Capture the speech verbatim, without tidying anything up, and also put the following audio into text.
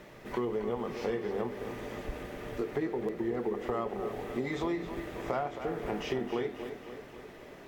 improving them and paving them, that people would be able to travel easily, faster, and cheaply